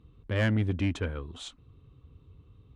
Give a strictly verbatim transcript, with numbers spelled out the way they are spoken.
Spare me the details.